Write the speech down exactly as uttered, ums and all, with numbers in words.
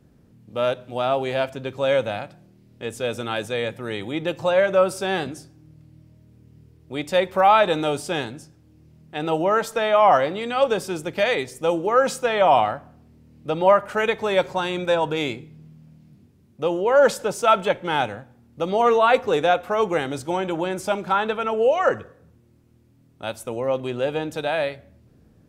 But, well, we have to declare that. It says in Isaiah three, we declare those sins. We take pride in those sins. And the worse they are, and you know this is the case, the worse they are, the more critically acclaimed they'll be. The worse the subject matter, the more likely that program is going to win some kind of an award. That's the world we live in today.